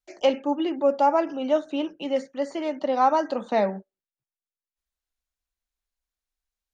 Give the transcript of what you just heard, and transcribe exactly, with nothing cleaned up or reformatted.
El públic votava el millor film i després se li entregava el trofeu.